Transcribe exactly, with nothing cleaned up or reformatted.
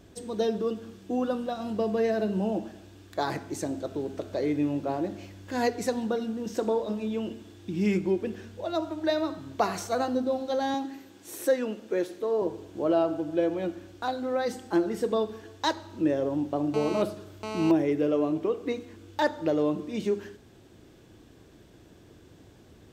mo dahil doon, ulam lang ang babayaran mo. Kahit isang katutak kainin mong kanin, kahit isang balding sabaw ang iyong higupin, walang problema. Basta nandoon ka lang sa iyong pwesto. Walang problema yun. Only rice, only sabaw, at meron pang bonus. May dalawang toothpick at dalawang tissue